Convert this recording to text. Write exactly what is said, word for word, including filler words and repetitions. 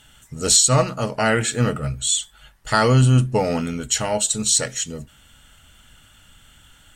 The son of Irish immigrants, Powers was born in the Charleston section of